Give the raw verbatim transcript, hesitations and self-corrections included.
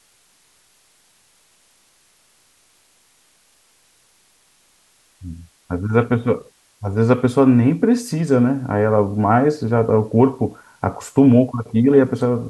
Às vezes a pessoa, às vezes a pessoa nem precisa, né? Aí ela mais já o corpo acostumou com aquilo e a pessoa